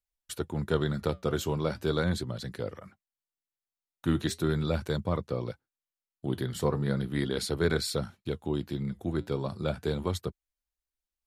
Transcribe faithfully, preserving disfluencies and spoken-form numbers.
kun kävin Tattarisuon lähteellä ensimmäisen kerran. Kyykistyin lähteen partaalle, uitin sormiani viileässä vedessä ja koitin kuvitella lähteen vasta